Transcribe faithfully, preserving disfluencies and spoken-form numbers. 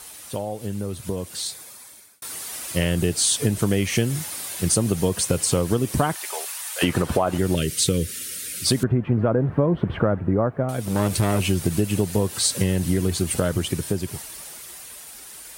It's all in those books. And it's information in some of the books that's uh, really practical that you can apply to your life. So secret teachings dot info, subscribe to the archive, montages, the digital books, and yearly subscribers get a physical.